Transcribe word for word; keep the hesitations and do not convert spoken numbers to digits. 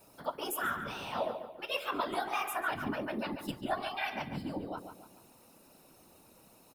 ก็ปีสามแล้วไม่ได้ทำมาเรื่องแรกซะหน่อยทำไมมันยังคิดเรื่องง่ายๆแบบนี้อยู่อะ